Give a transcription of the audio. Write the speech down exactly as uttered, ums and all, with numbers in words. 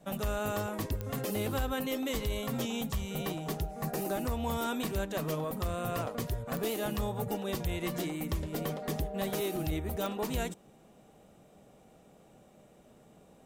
ne baba n'emmere nnyingi nga n'omwami lwatabawaka abeera n'obugumu emmere gyeri naye ero n'ebigambo bya